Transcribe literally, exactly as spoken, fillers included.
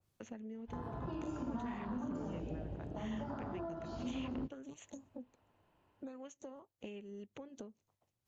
O sea, al mismo tiempo tengo muchas ganas de leer, la verdad, pero me encanta. Entonces, me gustó el punto